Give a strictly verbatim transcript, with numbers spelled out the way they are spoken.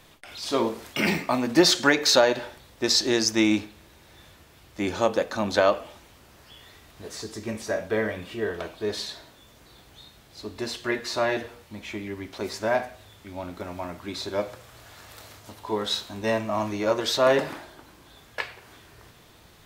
So on the disc brake side, this is the the hub that comes out that sits against that bearing here like this. So disc brake side, make sure you replace that. You want to gonna want to grease it up, of course. And then on the other side,